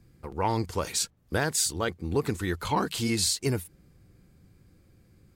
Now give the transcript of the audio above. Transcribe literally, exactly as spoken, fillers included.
the wrong place. That's like looking for your car keys in a